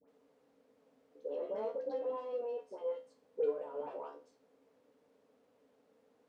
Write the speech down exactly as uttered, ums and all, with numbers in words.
Even though pretend I made sense, do it all at once.